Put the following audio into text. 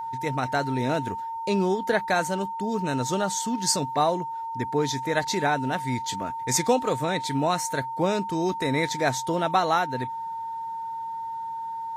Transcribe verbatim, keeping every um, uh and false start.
de ter matado Leandro em outra casa noturna na zona sul de São Paulo, depois de ter atirado na vítima. Esse comprovante mostra quanto o tenente gastou na balada.